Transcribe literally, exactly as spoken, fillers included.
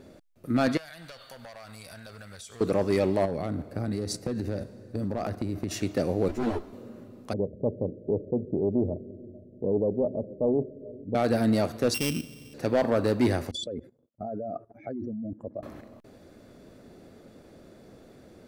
ما جاء عند الطبراني أن ابن مسعود رضي الله عنه كان يستدفى بامرأته في الشتاء وهو جنب قد اغتسل يستدفئ بها، وإذا جاء الصيف بعد أن يغتسل تبرد بها في الصيف. هذا حديث منقطع.